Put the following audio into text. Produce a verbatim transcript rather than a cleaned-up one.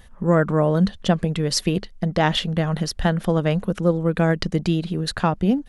roared Roland, jumping to his feet and dashing down his pen full of ink with little regard to the deed he was copying.